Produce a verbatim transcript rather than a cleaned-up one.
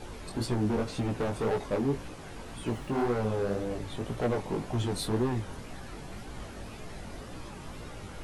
parce que c'est une belle activité à faire entre amis, surtout, euh, surtout pendant le coucher de soleil.